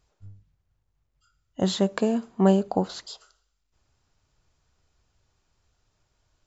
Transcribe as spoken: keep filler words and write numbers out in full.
жк маяковский